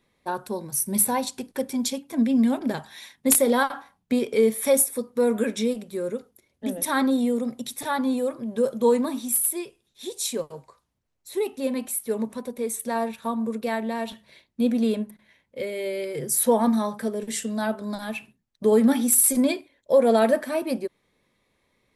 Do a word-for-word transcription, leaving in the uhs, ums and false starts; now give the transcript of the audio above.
hayatı olmasın. Mesela hiç dikkatini çektim bilmiyorum da. Mesela bir e, fast food burgerciye gidiyorum. Bir Evet. tane yiyorum, iki tane yiyorum. Do- doyma hissi hiç yok. Sürekli yemek istiyorum. O patatesler, hamburgerler, ne bileyim, e, soğan halkaları, şunlar bunlar. Doyma hissini oralarda kaybediyorum.